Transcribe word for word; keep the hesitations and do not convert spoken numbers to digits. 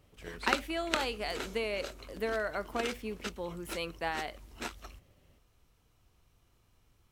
I feel like the, there are quite a few people who think that